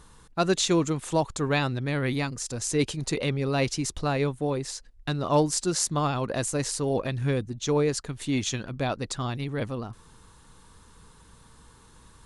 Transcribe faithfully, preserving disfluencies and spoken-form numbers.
Other children flocked around the merry youngster, seeking to emulate his play or voice, and the oldsters smiled as they saw and heard the joyous confusion about the tiny reveller.